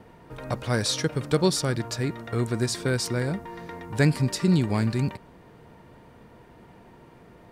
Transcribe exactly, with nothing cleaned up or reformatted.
Apply a strip of double-sided tape over this first layer, then continue winding